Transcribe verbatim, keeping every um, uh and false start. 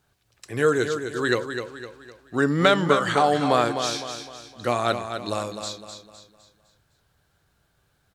And here it is. Here we go. Remember how much God loves.